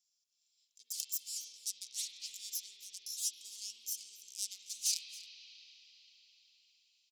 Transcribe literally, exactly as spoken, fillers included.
The tax bill and the art presents will be the key going till the end of the year.